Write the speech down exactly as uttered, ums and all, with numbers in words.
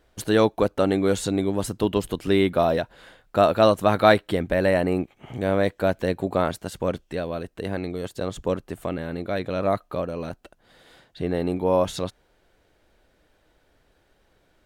joukkuetta on, niin kuin, jos sä niin kuin vasta tutustut liigaan ja katsot vähän kaikkien pelejä, niin veikkaa, että ei kukaan sitä sporttia valitte. Ihan niin kuin jos siellä on sporttifaneja, niin kaikilla rakkaudella, että siinä ei niin kuin ole sellaista